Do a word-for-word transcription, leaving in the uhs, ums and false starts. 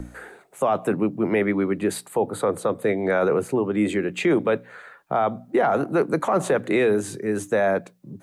thought that we, we, maybe we would just focus on something uh, that was a little bit easier to chew. But uh, yeah, the, the concept is, is that